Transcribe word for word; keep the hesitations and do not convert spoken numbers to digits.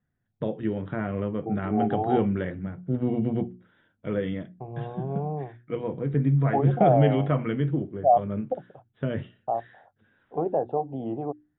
โต๊ะอยู่ข้างๆแล้วแบบโอ้โหน้ำมันกระเพื่อมแรงมากปุ๊บปุ๊บปุ๊บปุ๊บอะไรเงี้ย อืม แล้วบอกเฮ้ยเป็นดินไหวไม่ โอ้ยแต่ ไม่รู้ทำอะไรไม่ถูกเลยครับตอนนั้นใช่ครับโอ้ยแต่โชคดีที่คุณ